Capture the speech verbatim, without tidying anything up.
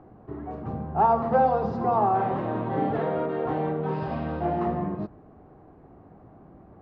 umbrella sky.